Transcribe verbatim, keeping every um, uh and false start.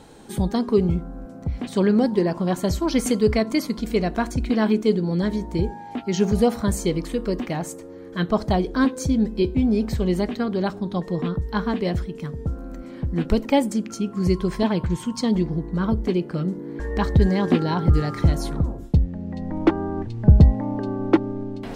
sont inconnus. Sur le mode de la conversation, j'essaie de capter ce qui fait la particularité de mon invité et je vous offre ainsi avec ce podcast un portail intime et unique sur les acteurs de l'art contemporain arabe et africain. Le podcast Diptyque vous est offert avec le soutien du groupe Maroc Télécom, partenaire de l'art et de la création.